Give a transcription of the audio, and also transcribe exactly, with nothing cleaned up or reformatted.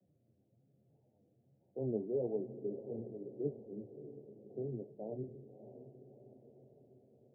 From the railway station in the distance came the sound